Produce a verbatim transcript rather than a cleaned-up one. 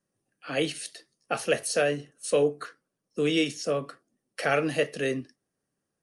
Aifft, athletau, ffowc, ddwyieithog, carn hedryn.